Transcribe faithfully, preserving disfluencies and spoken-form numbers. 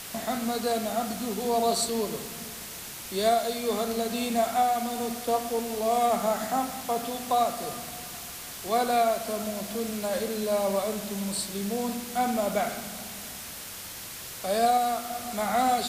محمدا عبده ورسوله يا أيها الذين آمنوا اتقوا الله حق تقاته ولا تموتن إلا وأنتم مسلمون. أما بعد، فيا معاشر